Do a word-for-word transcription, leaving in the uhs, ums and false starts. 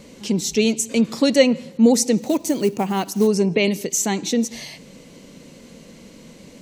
constraints, including, most importantly perhaps, those on benefit sanctions.